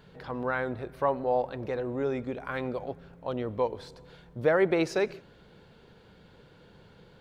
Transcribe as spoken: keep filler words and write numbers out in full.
Come round, hit front wall, and get a really good angle on your boast. Very basic.